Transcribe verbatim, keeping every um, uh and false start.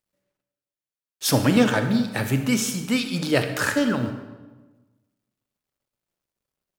Son meilleur ami avait décidé il y a très longtemps